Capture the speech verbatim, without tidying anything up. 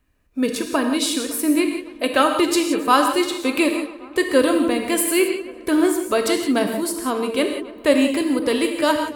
مےٚ چھ پننس شُرۍ سٕنٛد اکاونٹٕچ حفاظتٕچ فکر تہٕ کٔرٕم بینکس سۭتۍ تہنٛز بچت محفوظ تھاونہٕ کٮ۪ن طریقن متعلق کتھ۔